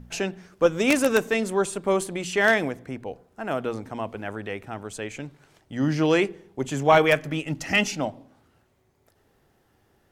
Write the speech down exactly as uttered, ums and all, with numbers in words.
But these are the things we're supposed to be sharing with people. I know it doesn't come up in everyday conversation, usually, which is why we have to be intentional.